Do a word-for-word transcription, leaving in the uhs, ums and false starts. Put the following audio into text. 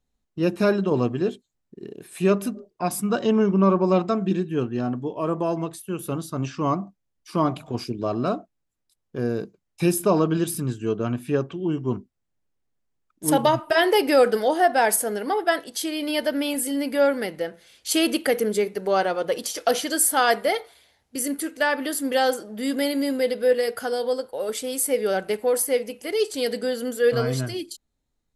Yeterli de olabilir. E, Fiyatı aslında en uygun arabalardan biri diyordu. Yani bu araba almak istiyorsanız hani şu an şu anki koşullarla e, Tesla alabilirsiniz diyordu. Hani fiyatı uygun. Uygun. Sabah ben de gördüm o haber sanırım ama ben içeriğini ya da menzilini görmedim. Şey dikkatimi çekti bu arabada. İç içi aşırı sade. Bizim Türkler biliyorsun biraz düğmeli müğmeli böyle kalabalık o şeyi seviyorlar. Dekor sevdikleri için ya da gözümüz öyle alıştığı Aynen. için.